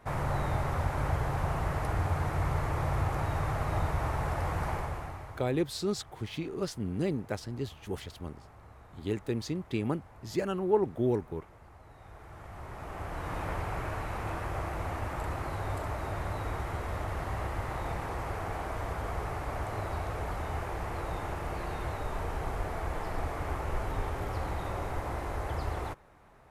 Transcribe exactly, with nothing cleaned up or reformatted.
Caleb سٕنز خوشی ٲس نٔنۍ تسٕندس جوشس منز ییٚلہ تٔمۍ سٕنٛدۍ ٹیمن زینن وول گول کوٚر۔